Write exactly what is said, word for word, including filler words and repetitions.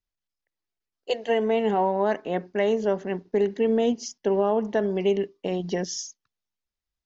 It remained, however, a place of pilgrimage throughout the Middle Ages.